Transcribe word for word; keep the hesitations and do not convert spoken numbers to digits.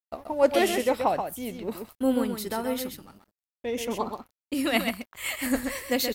我顿时就好嫉妒。木木，你知道为什么吗？为什么？因为那是